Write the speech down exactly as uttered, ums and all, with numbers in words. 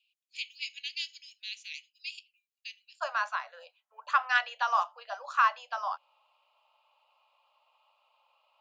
เห็นหนูเห็นพนักงานคนอื่นมาสายหนูก็ไม่เห็นแต่หนูไม่เคยมาสายเลยหนูทำงานดีตลอดคุยกับลูกค้าดีตลอด